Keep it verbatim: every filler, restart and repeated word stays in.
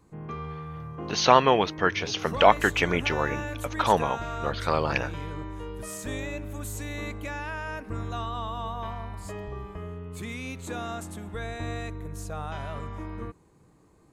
The sawmill was purchased from Doctor Jimmy Jordan of Como, North Carolina.